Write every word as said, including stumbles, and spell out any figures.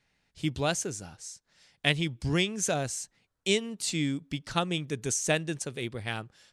He blesses us, and he brings us into becoming the descendants of Abraham